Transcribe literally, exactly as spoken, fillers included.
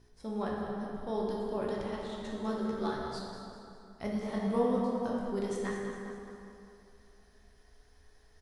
Someone had pulled the cord attached to one of the blinds, and it had rolled up with a snap.